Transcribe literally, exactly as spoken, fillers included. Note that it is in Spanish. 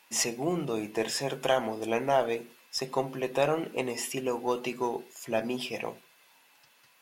El segundo y tercer tramo de la nave se completaron en estilo gótico flamígero.